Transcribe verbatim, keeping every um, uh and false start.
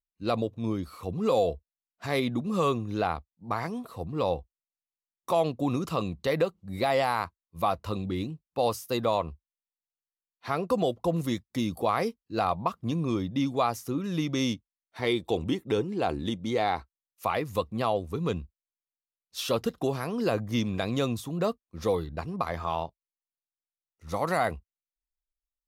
là một người khổng lồ, hay đúng hơn là bán khổng lồ, con của nữ thần trái đất Gaia và thần biển Poseidon. Hắn có một công việc kỳ quái là bắt những người đi qua xứ Libya, hay còn biết đến là Libya, phải vật nhau với mình. Sở thích của hắn là ghìm nạn nhân xuống đất rồi đánh bại họ. Rõ ràng,